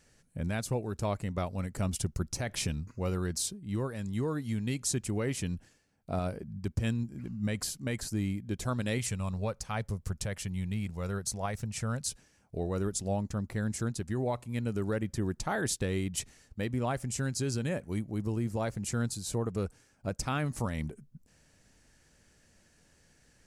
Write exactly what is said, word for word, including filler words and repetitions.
And that's what we're talking about when it comes to protection, whether it's your and your unique situation uh, depend makes makes the determination on what type of protection you need, whether it's life insurance or whether it's long-term care insurance. If you're walking into the ready-to-retire stage, maybe life insurance isn't it. We we believe life insurance is sort of a, a time frame.